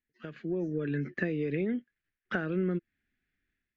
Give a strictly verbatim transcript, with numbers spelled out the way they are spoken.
Ɣef wawal n tayri qqaren memmi.